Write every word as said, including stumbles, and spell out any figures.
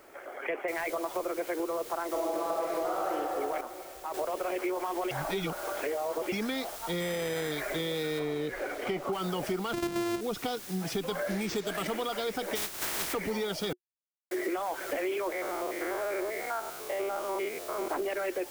que estén ahí con nosotros, que seguro lo estarán con y, y bueno, a por otro objetivo más bonito. Dime eh, eh, que cuando firmaste Huesca se te, ni se te pasó por la cabeza que esto pudiera ser. No, te digo que el compañero este